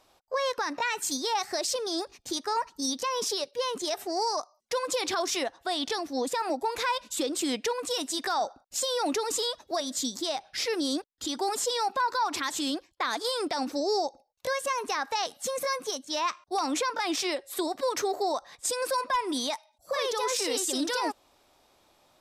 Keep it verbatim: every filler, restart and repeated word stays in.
为广大企业和市民提供一站式便捷服务。中介超市为政府项目公开选取中介机构，信用中心为企业、市民提供信用报告查询、打印等服务。多项缴费轻松解决，网上办事足不出户，轻松办理。惠州市行政